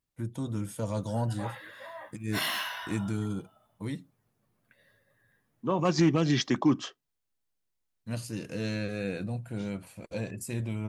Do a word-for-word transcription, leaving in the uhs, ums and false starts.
plutôt de le faire agrandir et, et de... Oui, Non, vas-y, vas-y, je t'écoute. merci. Et donc, euh, f- essayer de